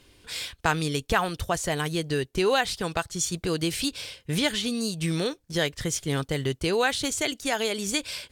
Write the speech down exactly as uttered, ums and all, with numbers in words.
Parmi les quarante-trois salariés de T O H qui ont participé au défi, Virginie Dumont, directrice clientèle de T O H, est celle qui a réalisé